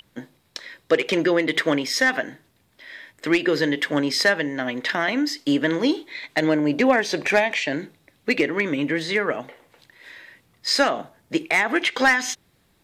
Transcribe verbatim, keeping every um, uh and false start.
but it can go into twenty-seven. three goes into twenty-seven nine times evenly, and when we do our subtraction, we get a remainder zero. So, the average class